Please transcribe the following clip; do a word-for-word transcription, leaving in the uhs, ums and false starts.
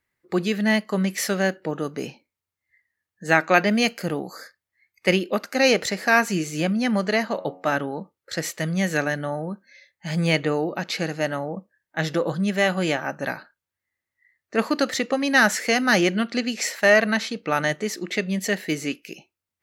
Podivné komiksové podoby. Základem je kruh, který od kraje přechází z jemně modrého oparu přes temně zelenou, hnědou a červenou až do ohnivého jádra. Trochu to připomíná schéma jednotlivých sfér naší planety z učebnice fyziky.